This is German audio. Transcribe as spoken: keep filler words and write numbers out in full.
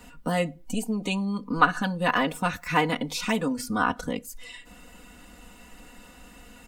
Bei diesen Dingen machen wir einfach keine Entscheidungsmatrix.